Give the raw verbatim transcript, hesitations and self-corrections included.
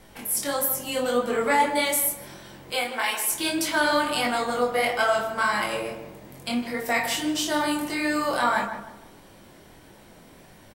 I can still see a little bit of redness in my skin tone and a little bit of my imperfections showing through. Um,